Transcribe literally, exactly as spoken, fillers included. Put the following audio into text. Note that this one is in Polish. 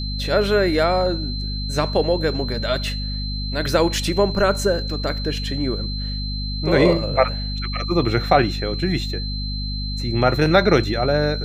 Ciarze, ja zapomogę mogę dać. Jednak za uczciwą pracę to tak też czyniłem. To... No i bardzo, bardzo dobrze, chwali się, oczywiście. Sigmar wynagrodzi, ale